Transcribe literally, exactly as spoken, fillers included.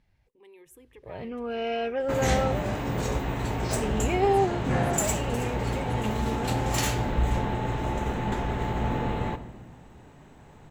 When you're sleep deprived. When we're alone, see you.